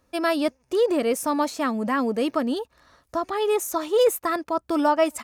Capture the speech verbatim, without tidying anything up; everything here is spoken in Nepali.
मा यति धेरै समस्या हुँदाहुँदै पनि तपाईँले सही स्थान पत्तो लगाइछा